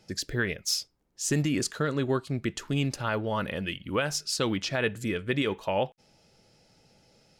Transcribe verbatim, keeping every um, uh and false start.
experience. Cindy is currently working between Taiwan and the U S, so we chatted via video call.